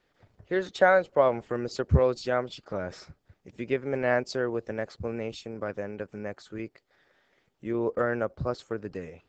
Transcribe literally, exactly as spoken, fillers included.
Here's a challenge problem for Mister Pearl's geometry class. If you give him an answer with an explanation by the end of the next week, you will earn a plus for the day.